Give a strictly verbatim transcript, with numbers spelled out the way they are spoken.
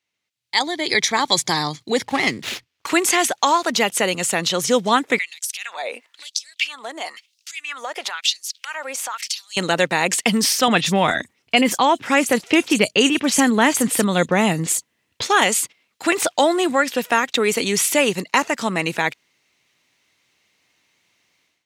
Elevate your travel style with Quince. Quince has all the jet-setting essentials you'll want for your next getaway, like European linen, premium luggage options, buttery soft Italian leather bags, and so much more. And it's all priced at fifty to eighty percent less than similar brands. Plus, Quince only works with factories that use safe and ethical manufacturing.